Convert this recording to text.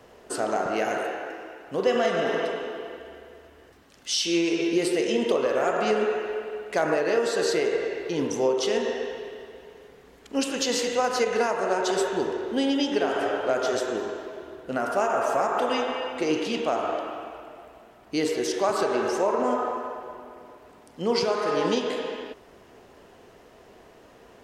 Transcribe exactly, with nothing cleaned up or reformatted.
salariale. Nu de mai mult. Și este intolerabil ca mereu să se invoce, nu știu ce situație gravă la acest club. Nu e nimic grav la acest club. În afara faptului că echipa este scoasă din formă, nu joacă nimic